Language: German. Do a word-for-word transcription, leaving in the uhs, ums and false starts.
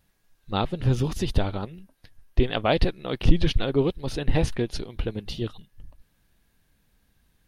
Marvin versucht sich daran, den erweiterten euklidischen Algorithmus in Haskell zu implementieren.